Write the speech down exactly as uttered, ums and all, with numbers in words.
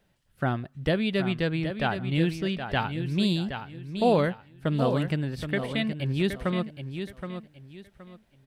from w w w dot newsly dot me or from the link in the description and use promo and use promo and use promo